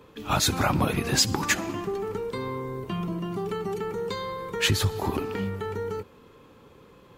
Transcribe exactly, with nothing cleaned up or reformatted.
asupra mării de zbuciumi și s-o culmi.